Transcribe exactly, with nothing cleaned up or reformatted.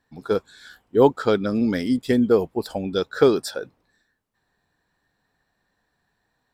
什么课？有可能每一天都有不同的课程。